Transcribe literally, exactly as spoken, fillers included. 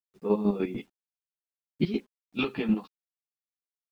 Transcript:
Uy, y lo que nos